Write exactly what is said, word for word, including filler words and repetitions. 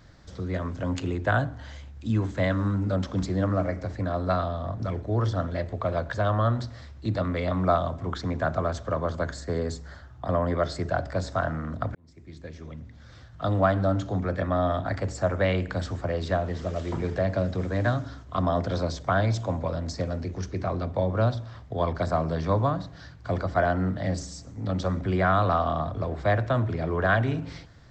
Estudiar amb tranquil·litat i ho fem doncs, coincidint amb la recta final de, del curs, en l'època d'exàmens i també amb la proximitat a les proves d'accés a la universitat que es fan a principis de juny. Enguany doncs, completem aquest servei que s'ofereix ja des de la Biblioteca de Tordera amb altres espais com poden ser l'Antic Hospital de Pobres o el Casal de Joves, que el que faran és doncs, ampliar l'oferta, ampliar l'horari